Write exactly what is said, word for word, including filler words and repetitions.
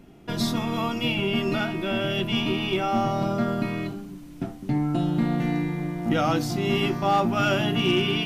सोनी नगरिया प्यासी बावरी